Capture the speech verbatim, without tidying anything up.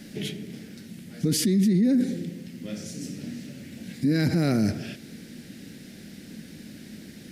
Was sehen Sie hier? Was? Ja.